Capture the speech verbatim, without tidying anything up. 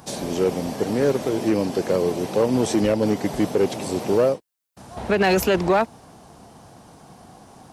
Служебен премиер, имам такава готовност и няма никакви пречки за това. Веднага след глав